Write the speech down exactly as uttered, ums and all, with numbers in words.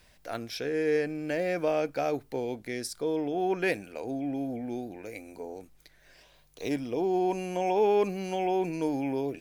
Tanscheneva kaupokesko luulen luuluulengo. Te luun luun luun luun